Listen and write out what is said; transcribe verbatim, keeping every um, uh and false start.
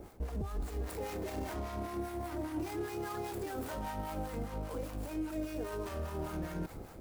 Want you to take me home, give me all your silver, wait for me home.